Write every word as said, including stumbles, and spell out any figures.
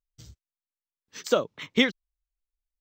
So, here's